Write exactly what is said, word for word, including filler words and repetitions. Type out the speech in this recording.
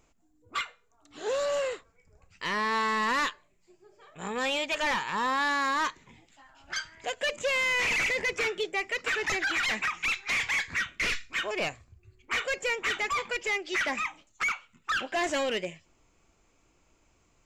あーママ言うてから、あーカカちゃんカカちゃん来た、カカちゃん来た。おりゃ。カカちゃん来た、カカちゃん来た。お母さんおるで。